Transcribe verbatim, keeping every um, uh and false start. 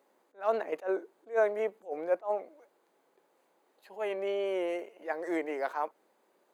แล้วไหนจะเรื่องที่ผมจะต้องช่วยหนี้อย่างอื่นอีกอะครับ